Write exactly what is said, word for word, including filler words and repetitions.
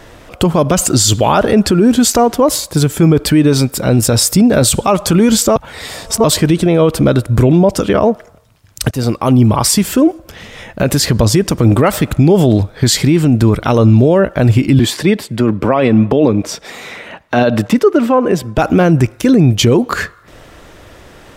toch wel best zwaar in teleurgesteld was. Het is een film uit tweeduizend zestien en zwaar teleurgesteld als je rekening houdt met het bronmateriaal. Het is een animatiefilm en het is gebaseerd op een graphic novel geschreven door Alan Moore en geïllustreerd door Brian Bolland. Uh, de titel daarvan is Batman The Killing Joke.